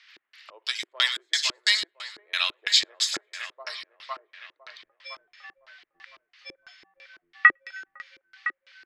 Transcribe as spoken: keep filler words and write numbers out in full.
Hope that you find this interesting, and I'll catch you next time. Bye.